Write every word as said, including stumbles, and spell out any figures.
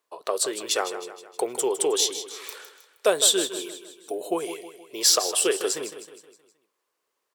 导致影响工作作息。但是你不会，你少睡，可是你